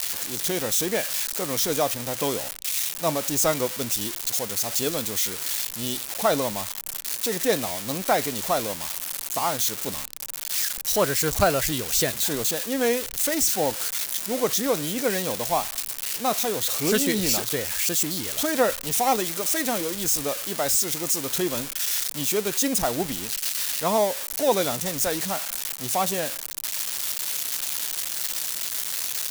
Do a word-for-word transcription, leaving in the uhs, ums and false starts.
Twitter 随便各种社交平台都有。那么第三个问题或者它结论就是：你快乐吗？这个电脑能带给你快乐吗？答案是不能，或者是快乐是有限的，是有限。因为 Facebook 如果只有你一个人有的话，那它有何意义呢？对，失去意义了。Twitter 你发了一个非常有意思的一百四十个字的推文，你觉得精彩无比，然后过了两天你再一看，你发现